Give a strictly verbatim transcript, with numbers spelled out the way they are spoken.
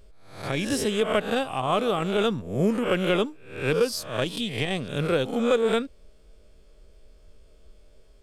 கைது செய்யப்பட்ட ஆறு ஆண்களும் மூன்று பெண்களும் ரெபல்ஸ் பைக்கி கேங் என்ற கும்பலுடன்